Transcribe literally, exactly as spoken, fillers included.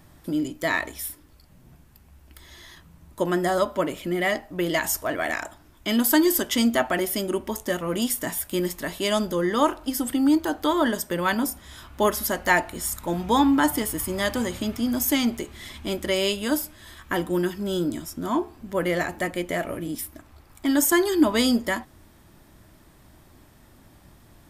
militares, comandado por el general Velasco Alvarado. En los años ochenta aparecen grupos terroristas quienes trajeron dolor y sufrimiento a todos los peruanos por sus ataques con bombas y asesinatos de gente inocente, entre ellos algunos niños, ¿no? Por el ataque terrorista. En los años noventa